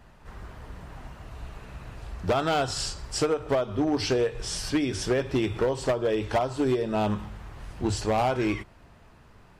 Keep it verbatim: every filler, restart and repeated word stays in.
Danas crkva duše svih svetih proslavlja i kazuje nam u stvari